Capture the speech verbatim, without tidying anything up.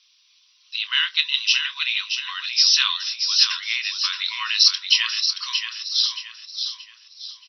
The American Ingenuity Award itself was created by the artist Jeff Koons.